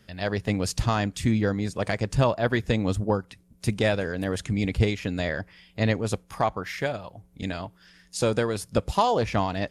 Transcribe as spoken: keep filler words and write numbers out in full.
And everything was timed to your music. Like I could tell everything was worked together and there was communication there and it was a proper show, you know? So there was the polish on it,